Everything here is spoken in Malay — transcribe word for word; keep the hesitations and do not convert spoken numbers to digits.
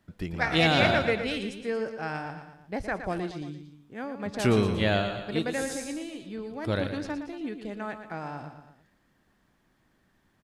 Penting lah. But yeah. at the end of the day, it's still uh, that's an apology. You know, macam true. Yeah. Benda-benda macam ini, you want correct. to do something, you cannot. Uh,